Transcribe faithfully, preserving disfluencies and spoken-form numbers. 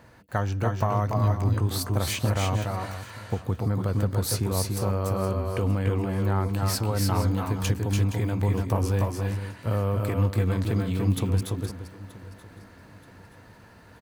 Každopádně budu strašně rád, pokud mi budete posílat do mailu nějaké svoje náměty, připomínky nebo dotazy k jednotlivým těm dílům, co by